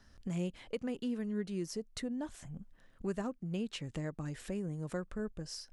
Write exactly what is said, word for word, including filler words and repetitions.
Nay, it may even reduce it to nothing, without nature thereby failing of her purpose.